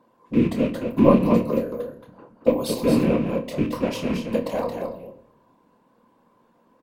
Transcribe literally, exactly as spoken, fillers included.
We took Montclair, but was still not to Prussian battalion.